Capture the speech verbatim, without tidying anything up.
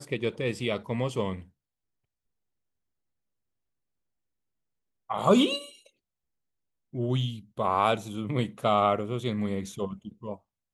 que yo te decía, ¿cómo son? ¡Ay! Uy, parce, eso es muy caro, eso sí es muy exótico.